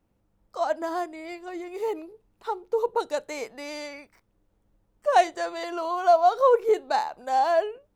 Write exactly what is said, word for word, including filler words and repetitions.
ก่อนหน้านี้เขายังเห็นทำตัวปกติดีใครจะไม่รู้ล่ะว่าเขาคิดแบบนั้น